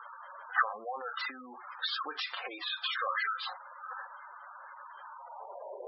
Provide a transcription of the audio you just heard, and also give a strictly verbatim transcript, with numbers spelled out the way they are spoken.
from one or two switch case structures.